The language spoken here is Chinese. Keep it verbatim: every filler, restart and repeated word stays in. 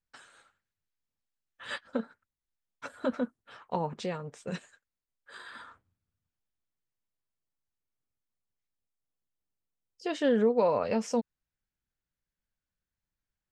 哦，这样子。就是如果要送